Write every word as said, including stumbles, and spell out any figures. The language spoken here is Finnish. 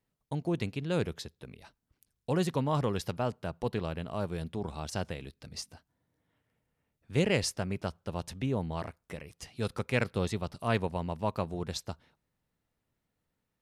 on kuitenkin löydöksettömiä. Olisiko mahdollista välttää potilaiden aivojen turhaa säteilyttämistä? Verestä mitattavat biomarkkerit, jotka kertoisivat aivovamman vakavuudesta,